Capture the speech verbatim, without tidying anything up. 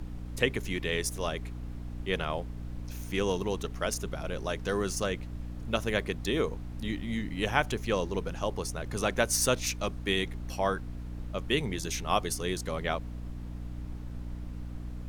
take a few days to like, you know, feel a little depressed about it. Like there was like nothing I could do. You you you have to feel a little bit helpless in that, because like that's such a big part of being a musician. Obviously, is going out